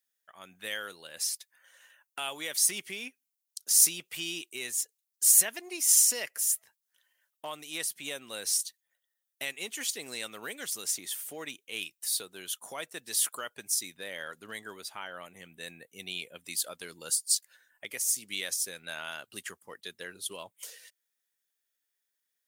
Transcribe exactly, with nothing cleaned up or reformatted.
on their list. Uh, we have C P. C P is seventy-sixth on the E S P N list. And interestingly, on the Ringer's list, he's forty-eighth. So there's quite the discrepancy there. The Ringer was higher on him than any of these other lists. I guess C B S and uh, Bleacher Report did theirs as well.